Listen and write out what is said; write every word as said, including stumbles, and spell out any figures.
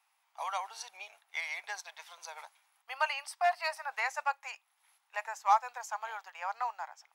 How does it mean? What is the difference? మిమ్మల్ని inspire చేసిన దేశభక్తి లేక స్వాతంత్ర సమరయోధుడు ఎవరన్నా ఉన్నారా అసలు?